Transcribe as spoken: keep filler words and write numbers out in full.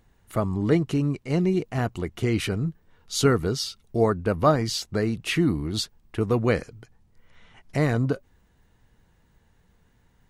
from linking any application, service, or device they choose to the web, and